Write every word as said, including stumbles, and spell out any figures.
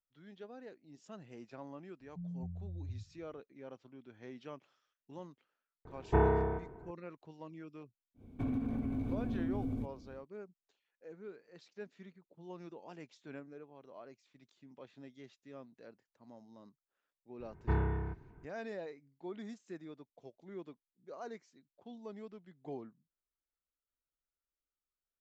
duyunca var ya insan heyecanlanıyordu ya. Korku hissi yar- yaratılıyordu. Heyecan. Ulan karşı rakip bir korner kullanıyordu. Bence yok fazla ya. Böyle, e, böyle eskiden friki kullanıyordu. Alex dönemleri vardı. Alex frikin başına geçtiği an derdik tamam ulan gol atacak. Yani e, golü hissediyorduk, kokluyorduk. Bir Alex kullanıyordu bir gol.